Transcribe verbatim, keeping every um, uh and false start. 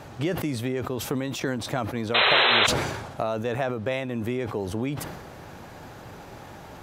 get these vehicles from insurance companies, our partners uh, that have abandoned vehicles. We